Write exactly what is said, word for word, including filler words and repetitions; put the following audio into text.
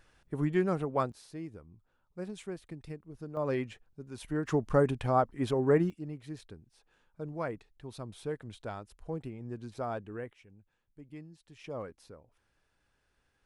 If we do not at once see them, let us rest content with the knowledge that the spiritual prototype is already in existence, and wait till some circumstance pointing in the desired direction begins to show itself.